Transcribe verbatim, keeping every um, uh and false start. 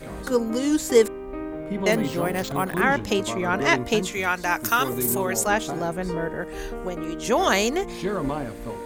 exclusive and join us on our Patreon at patreon.com forward slash love and murder. When you join, Jeremiah felt